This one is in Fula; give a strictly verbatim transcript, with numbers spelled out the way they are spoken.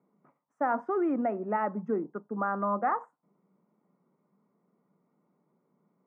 sa sowi nayi laabi joyi tottuma nogas